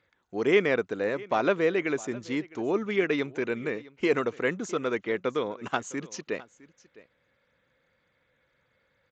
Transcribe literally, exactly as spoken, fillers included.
ஒரே நேரத்துல பல வேலைகளை செஞ்சு தோல்வி அடையும் திறன்னு என்னோட ஃப்ரெண்டு சொன்னதை கேட்டதும் நான் சிரிச்சிட்டேன்.